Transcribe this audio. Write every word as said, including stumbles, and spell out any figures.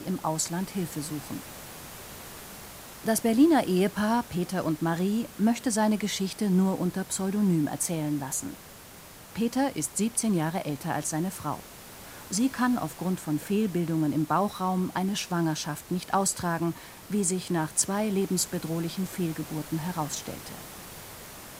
im Ausland Hilfe suchen. Das Berliner Ehepaar Peter und Marie möchte seine Geschichte nur unter Pseudonym erzählen lassen. Peter ist siebzehn Jahre älter als seine Frau. Sie kann aufgrund von Fehlbildungen im Bauchraum eine Schwangerschaft nicht austragen, wie sich nach zwei lebensbedrohlichen Fehlgeburten herausstellte.